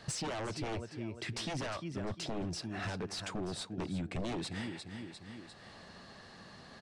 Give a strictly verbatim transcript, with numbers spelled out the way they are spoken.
to tease out routines, habits, tools that you can use.